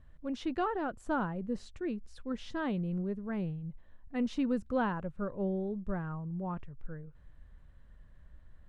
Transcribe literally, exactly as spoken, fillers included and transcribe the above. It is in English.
When she got outside, the streets were shining with rain, and she was glad of her old brown waterproof.